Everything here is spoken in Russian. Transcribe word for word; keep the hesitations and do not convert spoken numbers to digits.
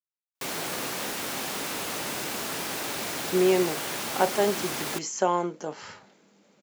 мемы от антидепрессантов